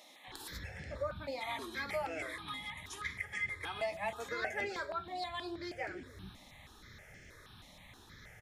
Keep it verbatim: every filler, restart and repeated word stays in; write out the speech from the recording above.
ગોઠણિયા વાળી આપણે ખાતો તો ગોઠણિયા ગોઠણિયા વાળી દઈ જામ